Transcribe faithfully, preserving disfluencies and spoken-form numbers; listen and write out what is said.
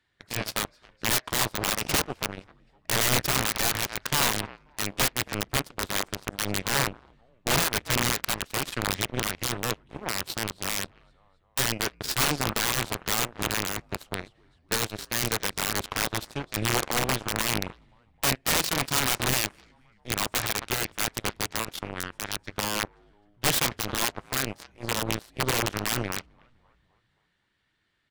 And so that caused a lot of trouble for me. And every time my dad had to come and get me from the principal's office and bring me home, we'd have a ten-minute conversation where he'd be like, hey, look, you know what sons are. And the sons and daughters of God were very like this way. There was a standard that God has called us to, and he would always remind me. And every single time I'd leave, you know, if I had a gig, if I had to go play drunk somewhere, if I had to go do something, go out with friends, he would always, he would always remind me, like,